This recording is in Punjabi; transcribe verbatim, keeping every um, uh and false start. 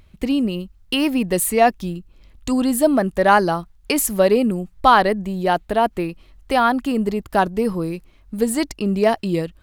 ਮੰਤਰੀ ਨੇ ਇਹ ਵੀ ਦੱਸਿਆ ਕਿ ਟੂਰਿਜ਼ਮ ਮੰਤਰਾਲਾ ਇਸ ਵਰ੍ਹੇ ਨੂੰ ਭਾਰਤ ਦੀ ਯਾਤਰਾ ਤੇ ਧਿਆਨ ਕੇਂਦ੍ਰਿਤ ਕਰਦੇ ਹੋਏ ਵਿਜਿਟ ਇੰਡੀਆ ਈਅਰ